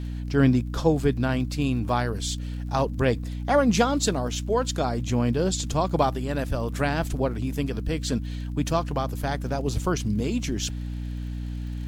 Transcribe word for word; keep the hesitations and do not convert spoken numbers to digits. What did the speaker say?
during the covid nineteen virus outbreak. Aaron Johnson, our sports guy, joined us to talk about the N F L draft. What did he think of the picks? And we talked about the fact that that was the first major